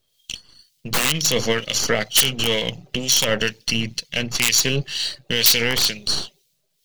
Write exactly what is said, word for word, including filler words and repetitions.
Dan suffered a fractured jaw, two shattered teeth, and facial lacerations.